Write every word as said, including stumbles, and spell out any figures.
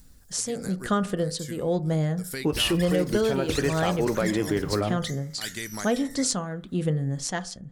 The saintly confidence of the old man, and the nobility of mind and countenance might have disarmed even an assassin.